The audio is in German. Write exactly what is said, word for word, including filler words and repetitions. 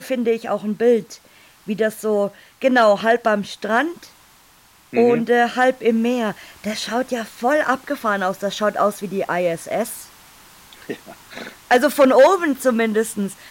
finde ich auch ein Bild, wie das so, genau, halb am Strand mhm. und äh, halb im Meer. Das schaut ja voll abgefahren aus. Das schaut aus wie die I S S. Ja. Also von oben zumindest.